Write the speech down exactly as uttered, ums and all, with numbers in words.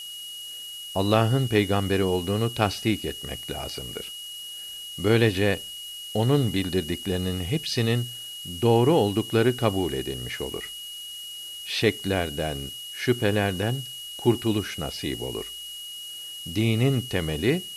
Allah'ın peygamberi olduğunu tasdik etmek lazımdır. Böylece onun bildirdiklerinin hepsinin doğru oldukları kabul edilmiş olur. Şeklerden, şüphelerden kurtuluş nasip olur. Dinin temeli